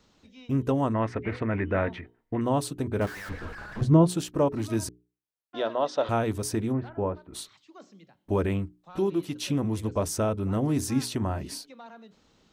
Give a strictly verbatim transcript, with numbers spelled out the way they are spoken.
Então a nossa personalidade, o nosso temperamento, os nossos próprios desejos e a nossa raiva seriam expostos. Porém, tudo o que tínhamos no passado não existe mais.